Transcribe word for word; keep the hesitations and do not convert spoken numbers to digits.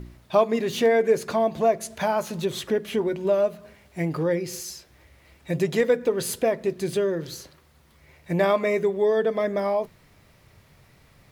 Help me to share this complex passage of Scripture with love and grace, and to give it the respect it deserves. And now may the word of my mouth